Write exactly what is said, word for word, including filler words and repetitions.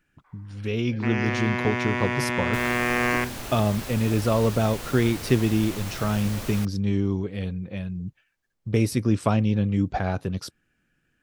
vague religion culture called The Spark. Um, and it is all about creativity and trying things new and and basically finding a new path and